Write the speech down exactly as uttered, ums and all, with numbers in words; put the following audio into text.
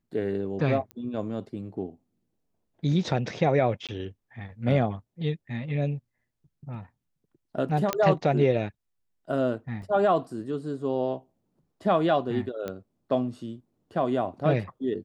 对，我不知道对，您有没有听过。遗传跳跃值，哎，没嗯，有，因哎因为啊，呃，跳跃那太专子，业了，呃，哎，跳跃子就是说跳跃的一对个东西，跳跃，它会对跳跃，